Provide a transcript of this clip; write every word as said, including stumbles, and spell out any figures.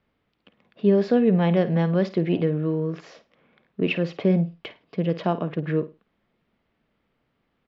He also reminded members to read the rules, which was pinned to the top of the group.